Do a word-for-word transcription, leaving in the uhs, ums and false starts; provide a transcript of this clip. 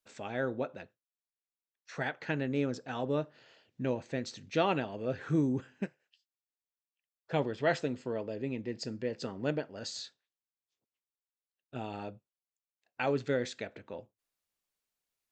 fire. What the crap kind of name is Alba? No offense to John Alba, who covers wrestling for a living and did some bits on Limitless. Uh, I was very skeptical.